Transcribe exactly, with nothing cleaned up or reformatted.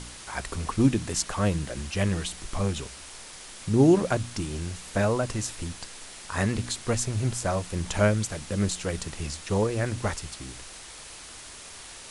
had concluded this kind and generous proposal, Nur ad-Din fell at his feet, and expressing himself in terms that demonstrated his joy and gratitude,